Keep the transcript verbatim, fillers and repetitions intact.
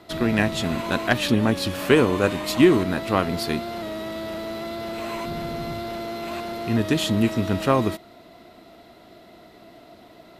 screen action that actually makes you feel that it's you in that driving seat. In addition, you can control the